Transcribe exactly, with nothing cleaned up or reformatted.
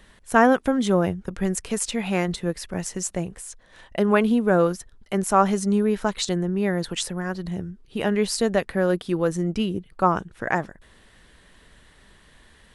Silent from joy, the prince kissed her hand to express his thanks, and when he rose and saw his new reflection in the mirrors which surrounded him, he understood that Curlicue was indeed gone forever.